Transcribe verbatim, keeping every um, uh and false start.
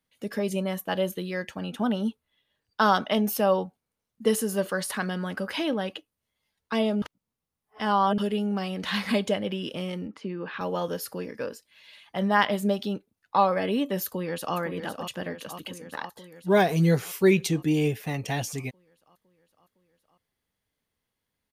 the craziness that is the year twenty twenty. Um, and so this is the first time I'm like, okay, like I am uh, putting my entire identity into how well this school year goes. And that is making already, the school year is already that much better just because of that. Right. And you're free to be fantastic.